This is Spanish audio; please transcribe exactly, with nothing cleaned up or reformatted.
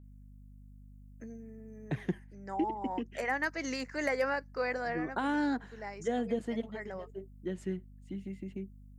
Mm, no, era una película, yo me acuerdo, era una ah, película. Y ya, ya sé, ya, ya, ya sé, ya sé. Sí, sí, sí, sí.